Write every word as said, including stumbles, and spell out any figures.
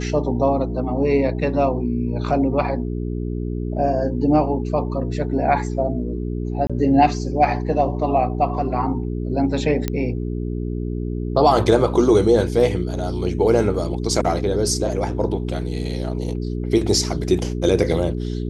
ينشطوا الدورة الدموية كده ويخلوا الواحد دماغه تفكر بشكل أحسن وتهدي نفس الواحد كده وتطلع الطاقة اللي عنده. ولا أنت شايف إيه؟ طبعا كلامك كله جميل، انا فاهم، انا مش بقول انا بقى مقتصر على كده بس، لا الواحد برضو يعني يعني فيتنس حبتين ثلاثه كمان.